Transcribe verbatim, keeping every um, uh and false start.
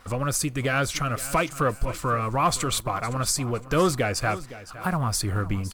If I want to see the guys trying to fight for a for a roster spot, I want to see what those guys have. I don't want to see her being